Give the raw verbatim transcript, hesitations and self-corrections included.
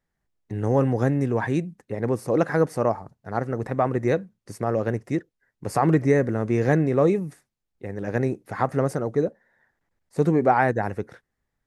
ان هو المغني الوحيد. يعني بص اقول لك حاجه بصراحه، انا عارف انك بتحب عمرو دياب، تسمع له اغاني كتير، بس عمرو دياب لما بيغني لايف، يعني الاغاني في حفله مثلا او كده، صوته بيبقى عادي على فكره.